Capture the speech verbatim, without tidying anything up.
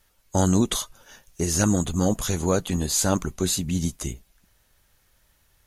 En outre, les amendements prévoient une simple possibilité.